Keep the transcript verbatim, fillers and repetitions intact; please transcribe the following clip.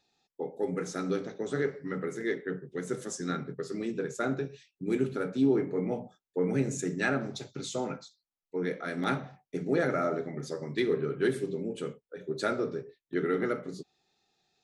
conversando de estas cosas que me parece que, que puede ser fascinante, puede ser muy interesante, muy ilustrativo y podemos, podemos enseñar a muchas personas, porque además es muy agradable conversar contigo. Yo, yo disfruto mucho escuchándote. Yo creo que la persona